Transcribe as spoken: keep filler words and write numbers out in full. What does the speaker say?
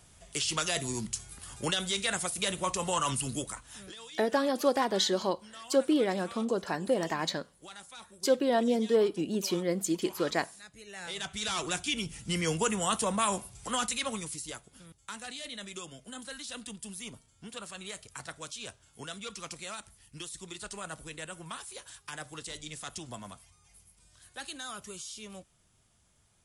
heshima gani huyu mtu? Unamjengea nafasi gani kwa watu ambao wanamzunguka? 而当要做大的时候，就必然要通过团队来达成，就必然面对与一群人集体作战。 na pilau, lakini ni miongoni mwa watu ambao unawategemea kwenye ofisi yako. Angalieni na midomo, unamdhalilisha mtu mtu mzima, mtu ana familia yake, atakuachia. Unamjua mtu katokea wapi? Ndio siku mbili tatu bwana anapokuendea ndangu mafia, anakuletea jini Fatuma mama. Lakini nao watu heshimu.